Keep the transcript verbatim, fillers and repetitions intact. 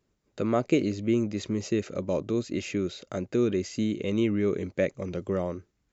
the market is being dismissive about those issues until they see any real impact on the ground